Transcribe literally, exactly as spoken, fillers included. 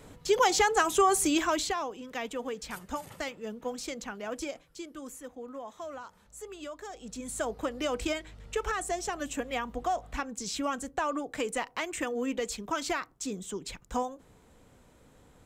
尽管乡长说十一号下午应该就会抢通，但员工现场了解进度似乎落后了。四名游客已经受困六天，就怕山上的存粮不够，他们只希望这道路可以在安全无虞的情况下尽速抢通。